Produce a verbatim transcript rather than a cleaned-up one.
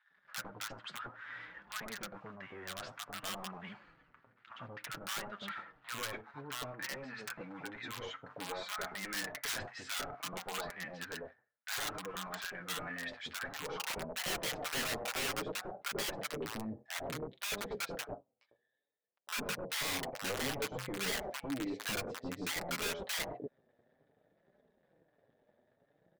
tarkoittaa semmoista oikeata kunnon tiivaa kun pelaamaan. Niin osoittakaa taitonsa. Joo, puhutaan entisestä niin isossa kuvassa nimettömästissä nopoisin ensille sanannomaiseen hyvää menestystä joukkoon.